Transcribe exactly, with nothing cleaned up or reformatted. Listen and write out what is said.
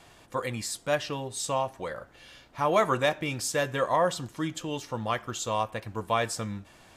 for any special software. However, that being said, there are some free tools from Microsoft that can provide some